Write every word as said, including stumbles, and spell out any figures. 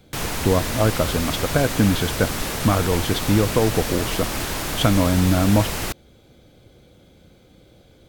tuo aikaisemmasta päättymisestä mahdollisesti jo toukokuussa, sanoen